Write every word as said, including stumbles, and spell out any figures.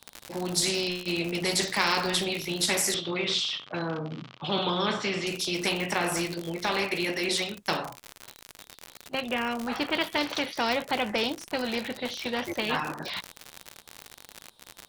pude me dedicar em dois mil e vinte a esses dois um, romances e que tem me trazido muita alegria desde então. Legal, muito interessante essa história. Parabéns pelo livro ter sido aceito. Obrigada.